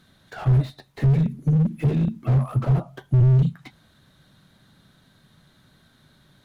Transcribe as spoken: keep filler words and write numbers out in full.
Das heißt Tel U'el Barakat und liegt